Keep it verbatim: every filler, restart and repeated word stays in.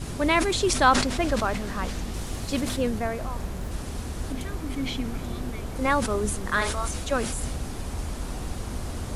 Whenever she stopped to think about her height, she became very awkward. She felt as if she were on legs and elbows and angles of joints.